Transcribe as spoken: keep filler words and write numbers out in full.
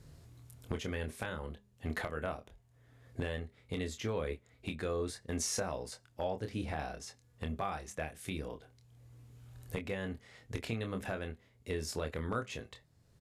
which a man found and covered up. Then, in his joy, he goes and sells all that he has and buys that field. Again, the kingdom of heaven is like a merchant